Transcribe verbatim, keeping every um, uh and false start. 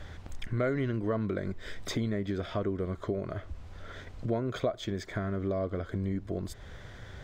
Moaning and grumbling, teenagers are huddled on a corner. One clutching his can of lager like a newborn.